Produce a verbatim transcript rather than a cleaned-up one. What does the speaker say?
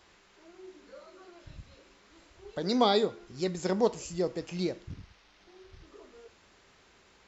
понимаю я без работы сидел пять лет